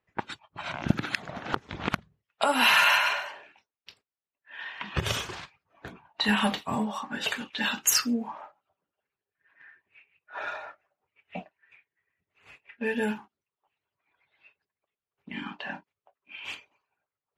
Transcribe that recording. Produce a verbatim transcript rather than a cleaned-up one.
Der hat auch, aber ich glaube, der hat zu. Blöde. Ja, der.